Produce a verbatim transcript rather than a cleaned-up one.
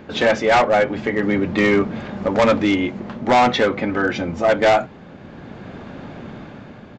the chassis outright, we figured we would do one of the Broncho conversions. I've got